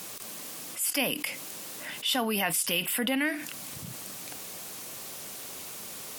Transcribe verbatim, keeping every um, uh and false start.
Steak. Shall we have steak for dinner?